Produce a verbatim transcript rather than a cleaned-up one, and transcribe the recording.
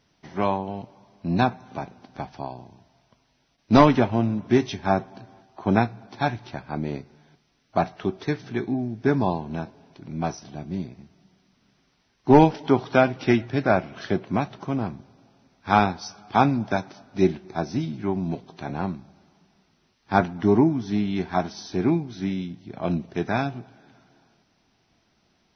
را نبود وفا. ناگهان بجهد کند ترک همه، بر تو طفل او بماند مظلمه. گفت دختر کی پدر خدمت کنم، هست پندت دلپذیر و مغتنم. هر دو روزی هر سه روزی آن پدر،